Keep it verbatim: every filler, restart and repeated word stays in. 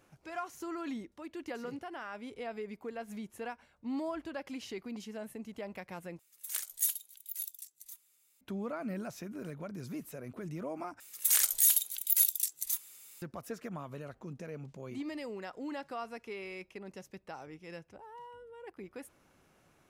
Però solo lì. Poi tu ti allontanavi sì. e avevi quella Svizzera molto da cliché, quindi ci siamo sentiti anche a casa. Nella sede delle guardie svizzere, in quel di Roma. Pazzesche, ma ve le racconteremo poi. Dimmene una, una cosa che, che non ti aspettavi, che hai detto, ah, guarda qui, questo.